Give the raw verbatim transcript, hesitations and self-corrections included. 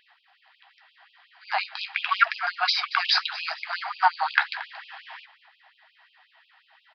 Найди билеты на Новосибирский район на март.